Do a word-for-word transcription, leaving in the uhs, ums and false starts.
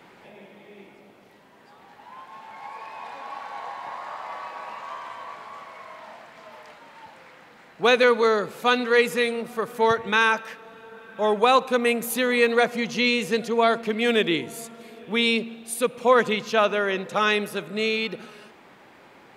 Whether we're fundraising for Fort Mac or welcoming Syrian refugees into our communities, we support each other in times of need.